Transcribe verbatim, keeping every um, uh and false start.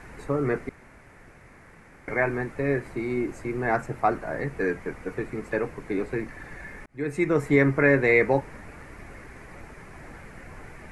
Eso me realmente sí, sí me hace falta, ¿eh? te, te, te soy sincero, porque yo soy, yo he sido siempre de box